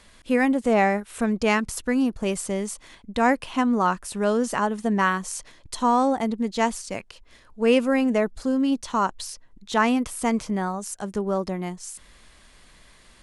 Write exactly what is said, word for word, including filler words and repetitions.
Here and there, from damp springy places, dark hemlocks rose out of the mass, tall and majestic, wavering their plumy tops, giant sentinels of the wilderness.